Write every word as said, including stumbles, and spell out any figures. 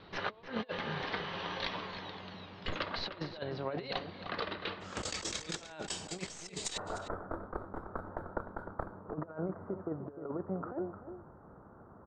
So it's done, it's ready. We're gonna mix it. We're gonna mix it with the whipping cream.